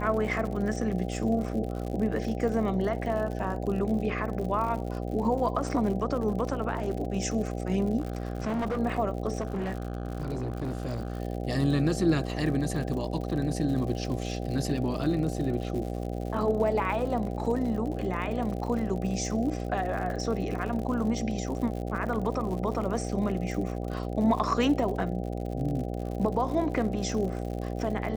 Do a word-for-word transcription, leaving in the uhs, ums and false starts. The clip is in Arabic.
ويحاربوا الناس اللي بتشوفه، وبيبقى فيه كذا مملكة فكلهم بيحاربوا بعض، وهو اصلا البطل والبطلة بقى هيبقوا بيشوفوا، فاهمني؟ فهم دول محور القصة كلها. حاجة زي كده فعلا، يعني الناس اللي هتحارب الناس اللي هتبقى اكتر الناس اللي ما بتشوفش، الناس اللي هيبقوا اقل الناس اللي بتشوف. هو العالم كله العالم كله بيشوف آه سوري العالم كله مش بيشوف ما عدا البطل والبطلة بس هم اللي بيشوفوا. هم اخين توأم، باباهم كان بيشوف فنقل